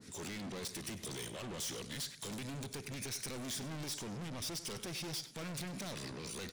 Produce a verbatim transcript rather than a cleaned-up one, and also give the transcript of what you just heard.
recurriendo a este tipo de evaluaciones, combinando técnicas tradicionales con nuevas estrategias para enfrentar los retos